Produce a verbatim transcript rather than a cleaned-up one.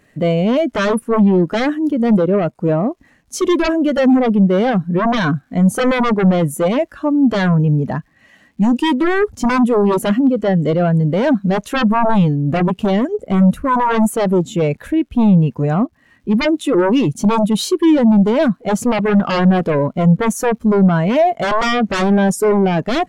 네, Die for You가 한 계단 내려왔고요. 칠 위도 한 계단 하락인데요. 르나 and Selena Gomez의 Calm Down입니다. 육 위도 지난주 오 위에서 한 계단 내려왔는데요. Metro Boomin, The Weeknd and 이십일 Savage의 Creepin이고요. 이번 주 오 위, 지난주 십 위였는데요. Eslabon Armado and Peso Pluma의 Ella Baila Sola가